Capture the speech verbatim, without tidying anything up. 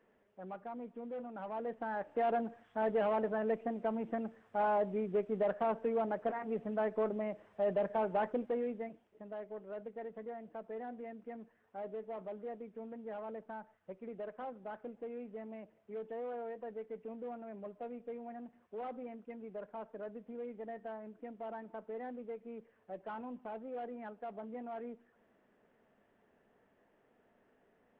मक़ामी चूंडनि हवाले से अख्तियारनि के हवाले से इलेक्शन कमीशन की जी दरखास्त हुई न कराइण जी सिंध हाई कोर्ट में दरखास्त दाख़िल कई हुई, जैं सिंध हाई कोर्ट रद्द करे छॾियो। इन खां पहिरियां भी एम क्यू एम जो बल्दियाती चूंडनि के हवाले से हिकिड़ी दरखास्त दाख़िल कई हुई, जैमें इहो चयो वियो त जेके चूंडूं में मुलतवी कयूं वञनि उहा भी एम क्यू एम की दरखास्त रद्द थी वई, जॾहिं त एम क्यू एम पारां इन खां पहिरियां भी जेकी कानून साज़ी वारी हल्का बंदियुनि वारी